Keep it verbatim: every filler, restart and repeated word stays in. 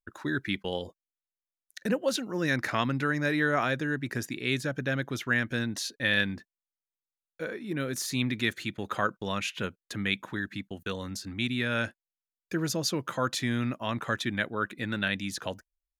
for queer people. And it wasn't really uncommon during that era either, because the AIDS epidemic was rampant, and uh, you know, it seemed to give people carte blanche to to make queer people villains in media. There was also a cartoon on Cartoon Network in the nineties called